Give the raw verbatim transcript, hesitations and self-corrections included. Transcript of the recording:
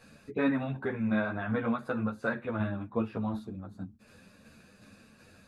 إيه تاني ممكن نعمله مثلا بس أكل ما ناكلش مصري مثلا؟